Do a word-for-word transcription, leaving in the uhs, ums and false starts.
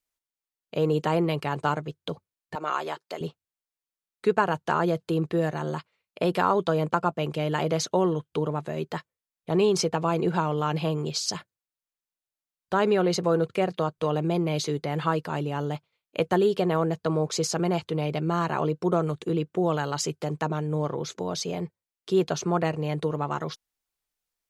Ei niitä ennenkään tarvittu, tämä ajatteli. Kypärättä ajettiin pyörällä, eikä autojen takapenkeillä edes ollut turvavöitä, ja niin sitä vain yhä ollaan hengissä. Taimi olisi voinut kertoa tuolle menneisyyteen haikailijalle, että liikenneonnettomuuksissa menehtyneiden määrä oli pudonnut yli puolella sitten tämän nuoruusvuosien, kiitos modernien turvavarusteiden.